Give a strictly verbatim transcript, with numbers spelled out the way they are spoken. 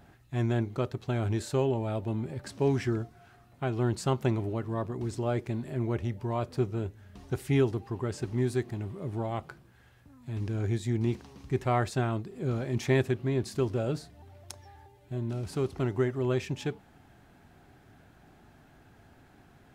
and then got to play on his solo album, Exposure, I learned something of what Robert was like and, and what he brought to the, the field of progressive music and of, of rock. And uh, his unique guitar sound uh, enchanted me and still does. And uh, so it's been a great relationship.